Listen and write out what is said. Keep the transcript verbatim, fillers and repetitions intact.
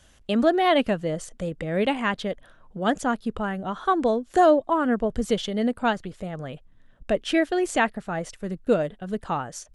Emblematic of this, they buried a hatchet, once occupying a humble, though honorable position in the Crosby family, but cheerfully sacrificed for the good of the cause.